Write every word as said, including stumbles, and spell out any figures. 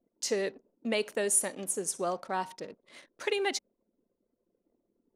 to make those sentences well-crafted. Pretty much